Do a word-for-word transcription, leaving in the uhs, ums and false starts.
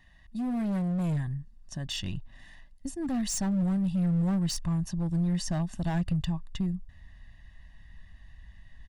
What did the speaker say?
"You are a young man," said she. "Isn't there someone here more responsible than yourself that I can talk to?"